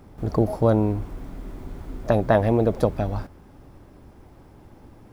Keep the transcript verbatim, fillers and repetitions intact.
หรือกูควรแต่งๆให้มันจบๆไปวะ